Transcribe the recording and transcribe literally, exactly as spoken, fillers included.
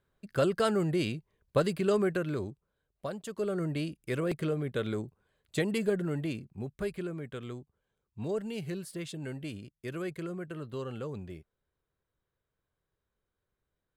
కల్కా నుండి పది కిలోమీటర్లు, పంచకుల నుండి ఇరవై కిలోమీటర్లు, చండీగఢ్ నుండి ముప్పై కిలోమీటర్లు, మోర్ని హిల్ స్టేషన్ నుండి ఇరవై కిలోమీటర్ల దూరంలో ఉంది.